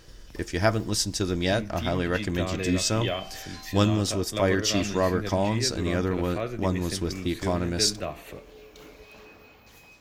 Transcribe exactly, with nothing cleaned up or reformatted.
If you haven't listened to them yet, I highly recommend you do so. One was with Fire Chief Robert Collins, and the other one was with the economist